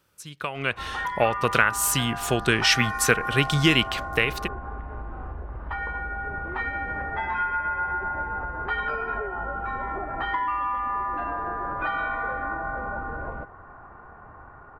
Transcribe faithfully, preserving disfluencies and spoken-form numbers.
Eingegangen an die Adresse der Schweizer Regierung. Die F D P